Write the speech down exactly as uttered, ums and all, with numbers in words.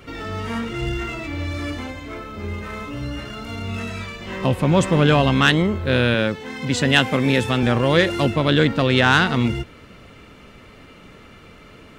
El famós pavelló alemany, eh, dissenyat per Mies van der Rohe, el pavelló italià amb